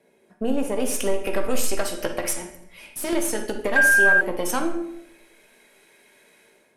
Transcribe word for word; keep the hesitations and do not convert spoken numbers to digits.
Millise ristlõikega brussi kasutatakse? Sellest sõltub terrassijalgade samm